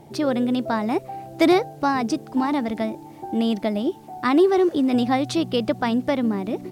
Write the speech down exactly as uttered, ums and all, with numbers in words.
நிகழ்ச்சி ஒருங்கிணைப்பாளர் திரு ப அஜித்குமார் அவர்கள். நேயர்களே, அனைவரும் இந்த நிகழ்ச்சியை கேட்டு பயன்பெறுமாறு